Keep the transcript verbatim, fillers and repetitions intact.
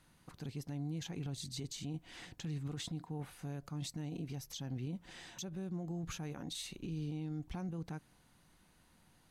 w których jest najmniejsza ilość dzieci, czyli w Bruśniku, w Kąśnej i w Jastrzębi, żeby mógł przejąć. I plan był taki,